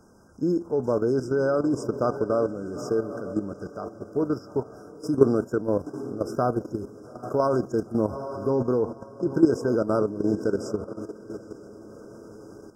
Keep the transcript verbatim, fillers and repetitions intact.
i obavezuje, ali isto tako naravno i veseli kad imate takvu podršku. Sigurno ćemo nastaviti kvalitetno, dobro i prije svega naravno u interesu